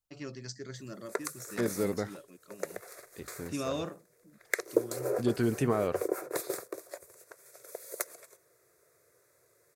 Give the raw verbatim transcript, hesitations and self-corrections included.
que no tengas que reaccionar rápido, pues te es verdad. Muy cómodo. Timador. Yo tuve un timador.